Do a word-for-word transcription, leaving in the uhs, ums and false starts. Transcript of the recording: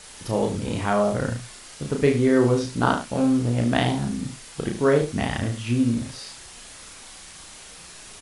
told me, however, that the big ear was not only a man, but a great man, a genius.